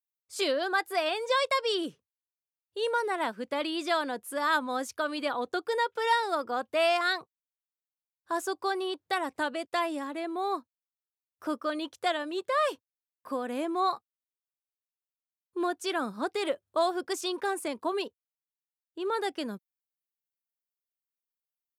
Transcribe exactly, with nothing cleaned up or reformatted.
週末エンジョイ旅。今ならふたり以上のツアー申し込みでお得なプランをご提案。あそこに行ったら食べたいあれも、ここに来たら見たいこれも。もちろんホテル、往復新幹線込み。今だけの